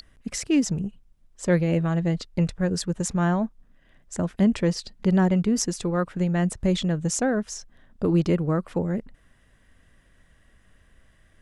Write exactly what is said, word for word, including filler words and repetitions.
"Excuse me," Sergei Ivanovich interposed with a smile. "Self-interest did not induce us to work for the emancipation of the serfs, but we did work for it."